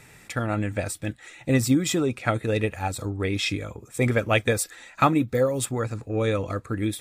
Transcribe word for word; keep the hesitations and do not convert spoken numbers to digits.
return on investment and is usually calculated as a ratio. Think of it like this. How many barrels worth of oil are produced